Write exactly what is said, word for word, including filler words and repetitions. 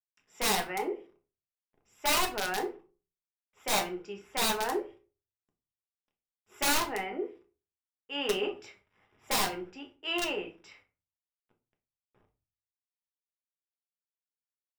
seven, seven, seventy-seven, seven, eight, seventy-eight.